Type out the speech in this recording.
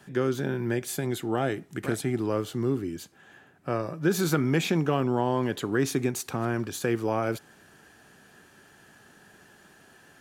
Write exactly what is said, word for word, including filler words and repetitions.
goes in and makes things right because right. he loves movies. Uh, this is a mission gone wrong. It's a race against time to save lives.